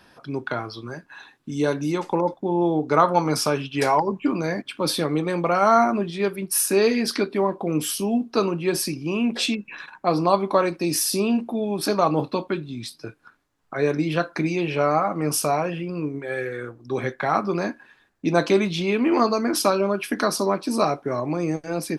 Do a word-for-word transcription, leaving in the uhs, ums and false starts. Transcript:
no caso, né? E ali eu coloco, gravo uma mensagem de áudio, né? Tipo assim, ó, me lembrar no dia vinte e seis que eu tenho uma consulta no dia seguinte, às nove e quarenta e cinco, sei lá, no ortopedista. Aí ali já cria já a mensagem é, do recado, né? E naquele dia me manda a mensagem, a notificação no WhatsApp, ó, amanhã você